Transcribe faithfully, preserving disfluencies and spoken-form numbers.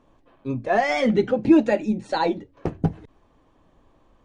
Intel, the computer inside.